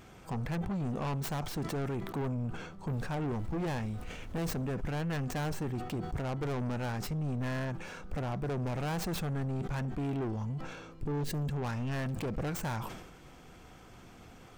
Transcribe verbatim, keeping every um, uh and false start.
ของท่านผู้หญิงออมทรัพย์สุจริตกุลคุณข้าหลวงผู้ใหญ่ในสมเด็จพระนางเจ้าสิริกิติ์พระบรมราชินีนาถพระบรมราชชนนีพันปีหลวงผู้ซึ่งถวายงานเก็บรักษา